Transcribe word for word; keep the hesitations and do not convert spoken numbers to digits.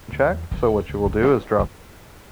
check. So what you will do is drop